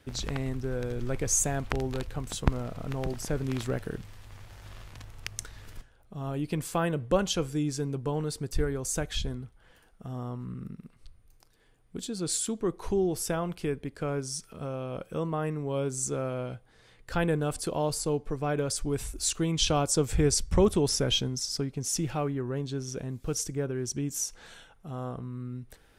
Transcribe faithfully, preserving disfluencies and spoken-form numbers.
and uh, like a sample that comes from a, an old seventies record. Uh, you can find a bunch of these in the bonus material section, um, which is a super cool sound kit because uh, Illmind was uh, kind enough to also provide us with screenshots of his Pro Tools sessions, so you can see how he arranges and puts together his beats. Um,